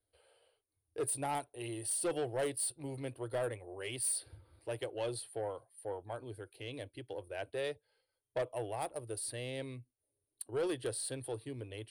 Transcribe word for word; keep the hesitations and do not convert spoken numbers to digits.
it's not a civil rights movement regarding race like it was for, for Martin Luther King and people of that day, but a lot of the same really just sinful human nature